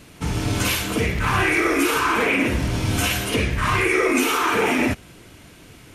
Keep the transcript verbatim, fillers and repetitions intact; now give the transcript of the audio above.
Get out of your mind! Get out of your mind!